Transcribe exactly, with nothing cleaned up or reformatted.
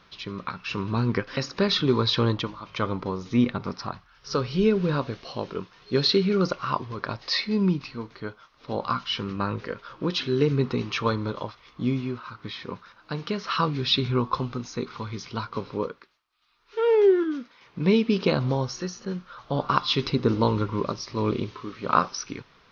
action manga, especially when Shonen Jump have Dragon Ball Z at the time. So here we have a problem. Yoshihiro's artwork are too mediocre for action manga, which limit the enjoyment of Yu Yu Hakusho. And guess how Yoshihiro compensates for his lack of work? Hmm, maybe get a more assistant, or actually take the longer route and slowly improve your art skill.